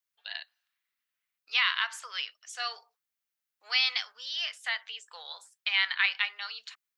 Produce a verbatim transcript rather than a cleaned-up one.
bit. Yeah, absolutely. So when we set these goals, and I, I know you've